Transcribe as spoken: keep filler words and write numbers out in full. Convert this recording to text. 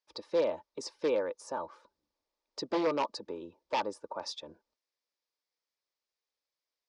To fear is fear itself. To be or not to be, that is the question.